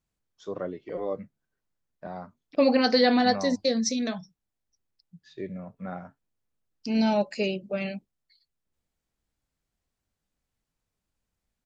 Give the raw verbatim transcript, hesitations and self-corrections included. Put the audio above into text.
su religión. Ya, Como que no te llama la no, atención, sí, no. sí, no, nada. No, ok, bueno.